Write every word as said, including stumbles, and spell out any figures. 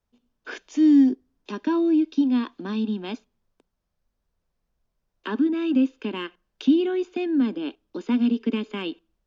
普通、高尾行きが参ります。危ないですから、黄色い線までお下がりください。